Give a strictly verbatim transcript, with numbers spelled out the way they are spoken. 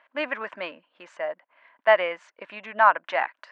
"Leave it with me," he said. "That is, if you do not object."